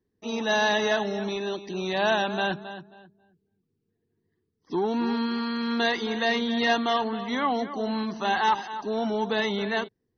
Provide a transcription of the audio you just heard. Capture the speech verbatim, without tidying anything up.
إلى يوم القيامة ثم إلي مرجعكم فأحكم بينكم